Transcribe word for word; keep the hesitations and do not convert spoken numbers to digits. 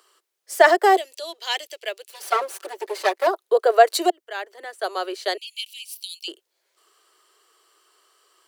సహకారంతో భారత ప్రభుత్వ సాంస్కృతిక శాఖ ఒక వర్చువల్ ప్రార్థనా సమావేశాన్ని నిర్వహిస్తోంది.